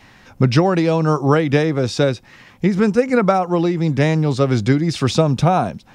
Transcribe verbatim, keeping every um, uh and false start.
Majority owner Ray Davis says he's been thinking about relieving Daniels of his duties for some time.